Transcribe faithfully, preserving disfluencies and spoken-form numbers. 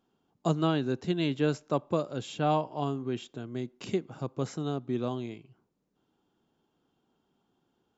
Annoyed, the teenager toppled a shelf on which the maid kept her personal belonging